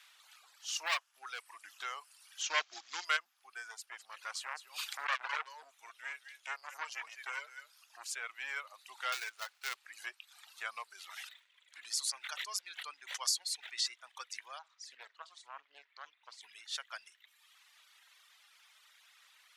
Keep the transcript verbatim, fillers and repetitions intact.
soit pour les producteurs, soit pour nous-mêmes, pour des expérimentations, ou alors pour produire de nouveaux géniteurs pour servir en tout cas les acteurs privés qui en ont besoin. Plus de soixante-quatorze mille tonnes de poissons sont pêchées en Côte d'Ivoire sur les trois cent soixante mille tonnes consommées chaque année.